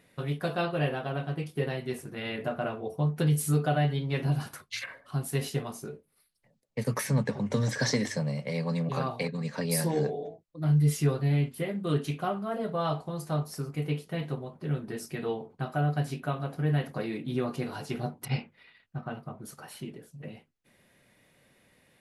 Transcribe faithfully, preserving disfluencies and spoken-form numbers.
みっかかんぐらいなかなかできてないんですね。だからもう本当に続かない人間だなと反省してます。継続するのって本当難しいですよね。英語にもか、いや、英語に限らず。そうなんですよね。全部時間があればコンスタントに続けていきたいと思ってるんですけど、なかなか時間が取れないとかいう言い訳が始まって、なかなか難しいですね。